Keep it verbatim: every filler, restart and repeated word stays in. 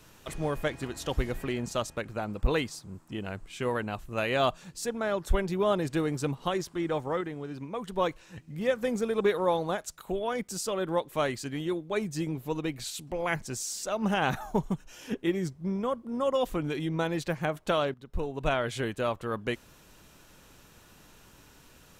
much more effective at stopping a fleeing suspect than the police. And, you know, sure enough, they are. Sidmail twenty-one is doing some high-speed off-roading with his motorbike. Get things a little bit wrong. That's quite a solid rock face, and you're waiting for the big splatter. Somehow, it is not not often that you manage to have time to pull the parachute after a big...